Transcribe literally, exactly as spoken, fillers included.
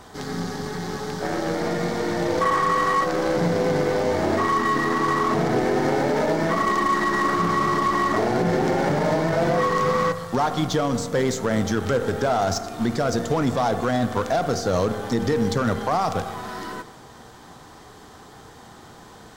Rocky Jones Space Ranger bit the dust because at twenty-five grand per episode, it didn't turn a profit.